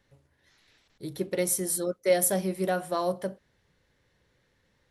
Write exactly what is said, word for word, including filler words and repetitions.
e que precisou ter essa reviravolta